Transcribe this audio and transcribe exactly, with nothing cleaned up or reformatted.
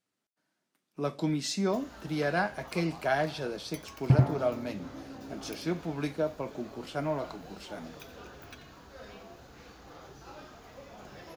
La Comissió triarà aquell que haja de ser exposat oralment, en sessió pública, pel concursant o la concursant.